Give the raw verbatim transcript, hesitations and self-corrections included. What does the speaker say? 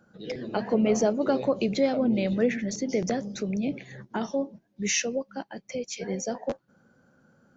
Akomeza avuga ko ibyo yaboneye muri Jenoside byatumye aho bishoboka atekereza ko